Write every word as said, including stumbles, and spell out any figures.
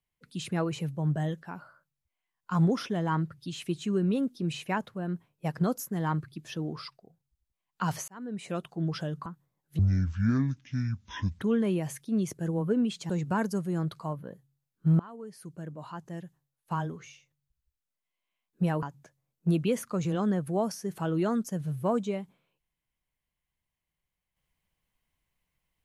Lampki śmiały się w bąbelkach, a muszle lampki świeciły miękkim światłem, jak nocne lampki przy łóżku. A w samym środku muszelka, w niewielkiej, przytulnej jaskini z perłowymi ścianami, ktoś bardzo wyjątkowy, mały superbohater Faluś. Miał niebiesko-zielone włosy falujące w wodzie